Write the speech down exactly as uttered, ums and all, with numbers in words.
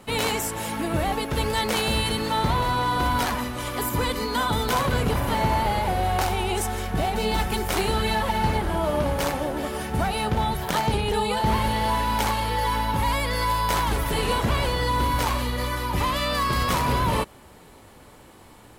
You're everything I need and more. It's written all over your face. Baby, I can feel your halo. Pray it won't fade away. Your halo, halo, see your halo, halo.